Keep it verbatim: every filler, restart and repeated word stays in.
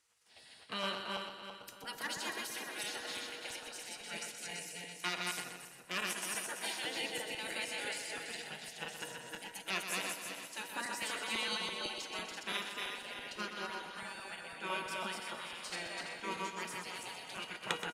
Um, the first time I supervision, I guess it was the place is supervision is the organization supervision. So for example, you need to go to the bathroom, you talk around the room, and your dog's always coming to